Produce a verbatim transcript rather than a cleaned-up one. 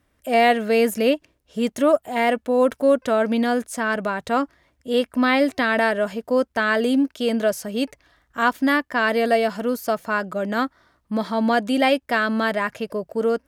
एयरवेजले Heathrow एयरपोर्टको terminal चारबाट एक mile टाढा रहेको तालिम केन्द्रसहित आफ्ना कार्यालयहरू सफा गर्न मोहम्मदीलाई काममा राखेको कुरो